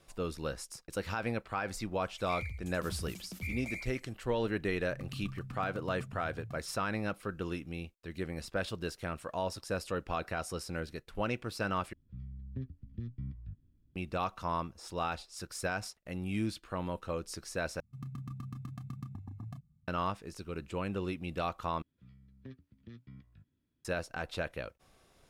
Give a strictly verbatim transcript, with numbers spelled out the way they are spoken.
those lists. It's like having a privacy watchdog that never sleeps. You need to take control of your data and keep your private life private by signing up for Delete Me. They're giving a special discount for all Success Story podcast listeners. Get twenty percent off your me.com slash success and use promo code success. And off is to go to join delete me dot com success at checkout.